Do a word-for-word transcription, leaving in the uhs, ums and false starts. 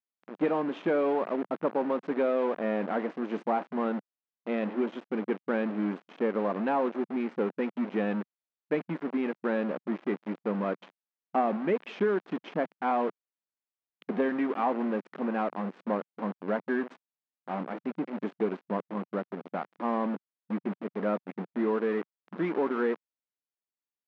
get on the show a, a couple of months ago, and I guess it was just last month, and who has just been a good friend who's shared a lot of knowledge with me. So thank you, Jen. Thank you for being a friend. I appreciate you so much. Uh, make sure to check out their new album that's coming out on Smart Punk Records. Um, I think you can just go to smart punk records dot com. You can pick it up. You can pre-order it. Pre-order it.